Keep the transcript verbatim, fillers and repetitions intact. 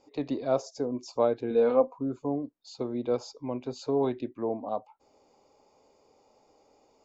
die erste und zweite Lehrerprüfung sowie das Montessori-Diplom ab.